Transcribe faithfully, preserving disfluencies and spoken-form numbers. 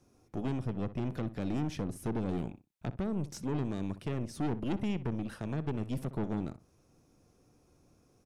הסיפורים החברתיים-כלכליים שעל סדר היום. הפעם נצלול למעמקי הניסוי הבריטי במלחמה בנגיף הקורונה.